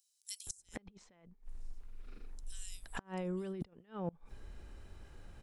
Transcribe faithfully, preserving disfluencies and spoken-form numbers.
Then he said, I really don't know.